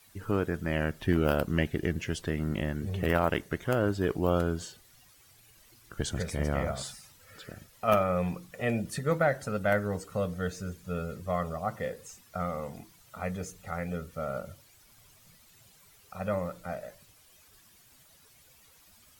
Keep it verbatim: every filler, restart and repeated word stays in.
hood in there to uh, make it interesting and mm. chaotic because it was Christmas, Christmas chaos. chaos. That's right. Um, and to go back to the Bad Girls Club versus the Von Rockets, um, I just kind of, uh, I don't, I,